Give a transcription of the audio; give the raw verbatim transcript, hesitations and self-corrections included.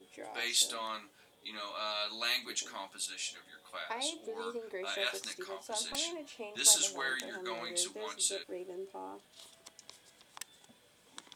based awesome. on, you know, uh, language composition of your class or uh, ethnic composition. So this is where you're going to want to... Ravenpaw.